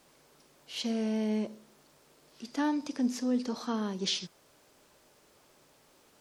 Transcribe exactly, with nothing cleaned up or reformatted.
שאיתם תיכנסו אל תוך הישיבה.